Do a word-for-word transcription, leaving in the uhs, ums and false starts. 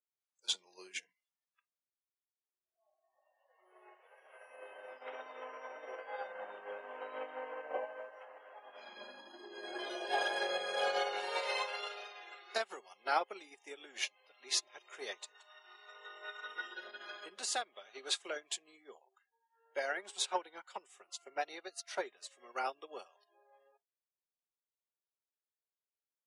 is an illusion. Everyone now believed the illusion that Leeson had created. In December, he was flown to New York. Barings was holding a conference for many of its traders from around the world.